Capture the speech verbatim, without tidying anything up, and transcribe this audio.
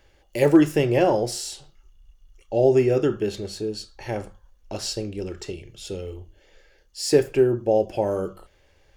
Everything else, all the other businesses have a singular team. So Sifter, Ballpark,